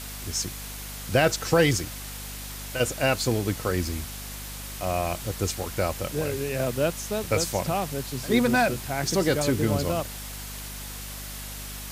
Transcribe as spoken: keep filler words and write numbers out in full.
You see, that's crazy. That's absolutely crazy. Uh, that this worked out that yeah, way. Yeah, that's that, that's, that's tough. It's just even that, you still get two goons on.